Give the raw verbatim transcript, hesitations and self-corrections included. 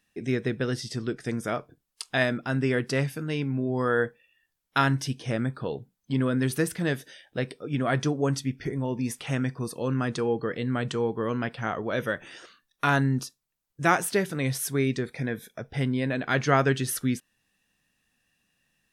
the the ability to look things up, um, and they are definitely more anti-chemical. You know, and there's this kind of like, you know, I don't want to be putting all these chemicals on my dog or in my dog or on my cat or whatever. And that's definitely a swayed of kind of opinion. And I'd rather just squeeze